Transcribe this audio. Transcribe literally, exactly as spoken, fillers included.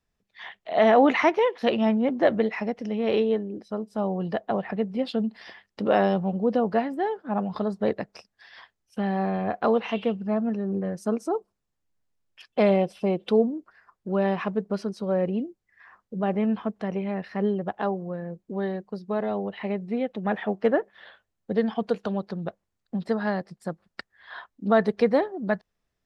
آه، اول حاجه خ- يعني نبدا بالحاجات اللي هي ايه الصلصه والدقه والحاجات دي عشان تبقى موجوده وجاهزه على ما نخلص باقي الاكل. فاول حاجه بنعمل الصلصه آه، في توم وحبه بصل صغيرين، وبعدين نحط عليها خل بقى و- وكزبره والحاجات ديت وملح وكده. بعدين نحط الطماطم بقى ونسيبها تتسبك. بعد كده